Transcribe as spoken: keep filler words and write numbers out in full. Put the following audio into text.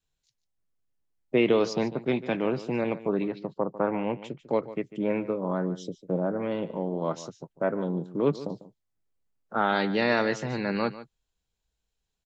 Pero siento que el calor sí no lo podría soportar mucho porque tiendo a desesperarme o a sofocarme incluso. Ah, ya a veces en la noche.